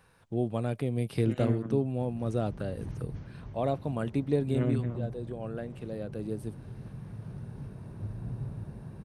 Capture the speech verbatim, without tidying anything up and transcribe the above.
वो बना के मैं खेलता हूँ तो हम्म म- मज़ा आता है तो। और आपका मल्टीप्लेयर गेम भी हम्म हो हम्म। जाता है जो ऑनलाइन खेला जाता है, जैसे